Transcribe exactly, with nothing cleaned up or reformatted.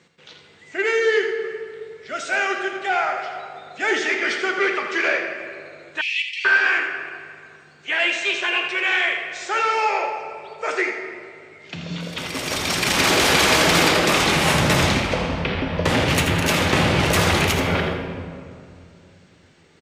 Philippe! Je sais où tu te caches! Viens ici que je te bute, enculé! T'es viens ici, sale enculé! Salaud! Vas-y!